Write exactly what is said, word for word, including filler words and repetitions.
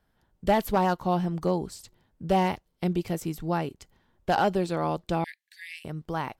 That's why I'll call him Ghost. That, and because he's white. The others are all dark, gray, and black.